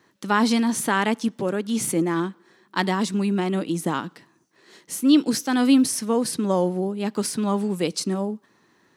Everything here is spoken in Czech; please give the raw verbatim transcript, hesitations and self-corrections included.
Tvá žena Sára ti porodí syna a dáš mu jméno Izák. S ním ustanovím svou smlouvu jako smlouvu věčnou